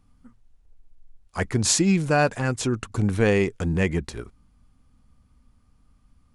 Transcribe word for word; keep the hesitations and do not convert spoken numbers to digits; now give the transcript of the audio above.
I conceive that answer to convey a negative.